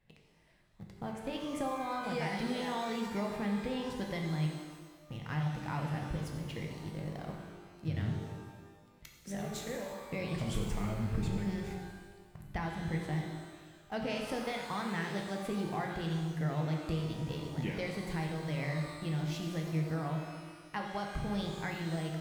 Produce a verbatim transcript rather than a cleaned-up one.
what the fuck's taking so long? Like, yeah, I'm doing yeah. all these girlfriend things, but then, like, I mean, I don't think I was at a place of maturity either, though. You know? So, very true. Very it comes with time and perspective. Mm-hmm. Thousand percent. Okay, so then on that, like, let's say you are dating a girl, like, dating, dating. Like, yeah. there's a title there, you know, she's, like, your girl. At what point are you like,